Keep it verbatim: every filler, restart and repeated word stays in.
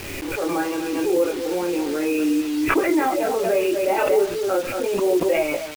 from Miami, Florida, born and raised. Could not elevate, that was a single that